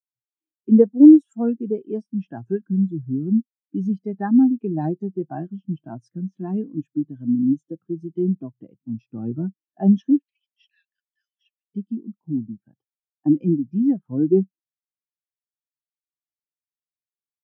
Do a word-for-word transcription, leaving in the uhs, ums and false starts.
In der Bonusfolge der ersten Staffel können Sie hören, wie sich der damalige Leiter der Bayerischen Staatskanzlei und spätere Ministerpräsident Doktor Edmund Stoiber einen schriftlichen Schlagabtausch mit Dicky und Co. liefert. Am Ende dieser Folge